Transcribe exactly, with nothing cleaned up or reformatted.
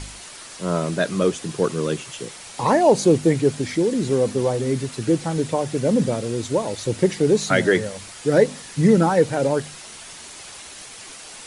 um, that most important relationship. I also think if the shorties are of the right age, it's a good time to talk to them about it as well. So picture this scenario, I agree. Right? You and I have had our